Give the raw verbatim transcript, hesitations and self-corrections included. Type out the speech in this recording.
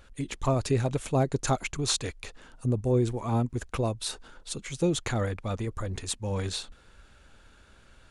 Each party had a flag attached to a stick, and the boys were armed with clubs, such as those carried by the apprentice boys.